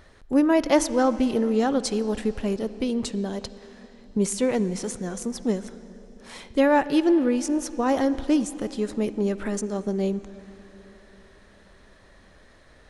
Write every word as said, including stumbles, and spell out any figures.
We might as well be in reality what we played at being tonight, Mister and Missus Nelson Smith. There are even reasons why I'm pleased that you've made me a present of the name.